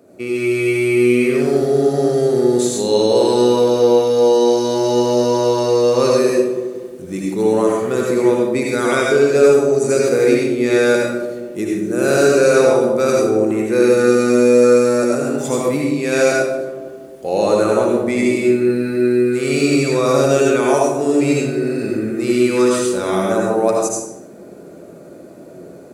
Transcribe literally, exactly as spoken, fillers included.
ذكر رحمة ربك عبده زكريا إذ نادى ربه نداء خفيا قال رب إني وهن العظم مني واشتعل الرأس